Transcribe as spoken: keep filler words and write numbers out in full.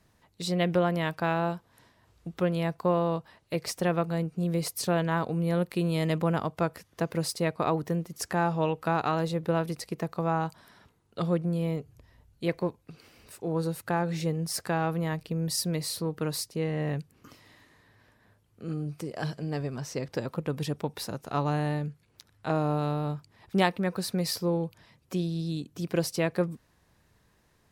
že nebyla nějaká úplně jako extravagantní vystřelená umělkyně, nebo naopak ta prostě jako autentická holka, ale že byla vždycky taková hodně jako v uvozovkách ženská v nějakém smyslu prostě ty, nevím asi, jak to jako dobře popsat, ale uh, v nějakém jako smyslu tý, tý prostě jako